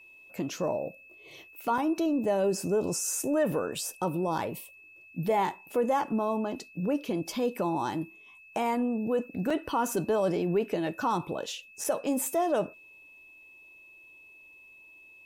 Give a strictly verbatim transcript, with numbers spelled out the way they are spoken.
control. Finding those little slivers of life that for that moment we can take on and with good possibility we can accomplish. So instead of